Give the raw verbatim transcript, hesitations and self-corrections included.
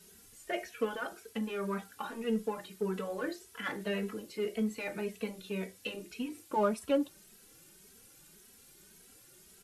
Six products and they are worth one hundred and forty-four dollars, and now I'm going to insert my skincare empties for skin.